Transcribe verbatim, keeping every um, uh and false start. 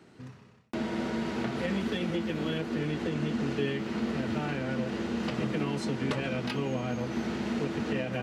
Anything he can lift, anything he can dig at high idle, he can also do that at low idle with the cat.